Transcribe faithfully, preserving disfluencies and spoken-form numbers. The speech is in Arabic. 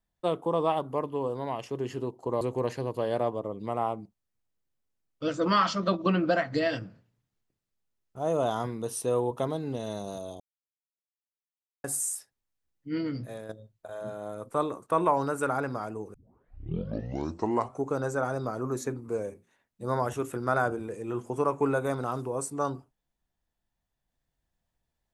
الكرة ضاعت برضه، امام عاشور يشوط الكرة زي كرة شاطة طيارة بره الملعب. بس امام عاشور جاب جون امبارح جامد. ايوه يا عم، بس وكمان آه، بس امم آه، آه، طل- طلع ونزل علي معلول، ويطلع كوكا نزل علي معلول يسيب آه، امام عاشور في الملعب اللي اللي الخطورة كلها جاية من عنده اصلا.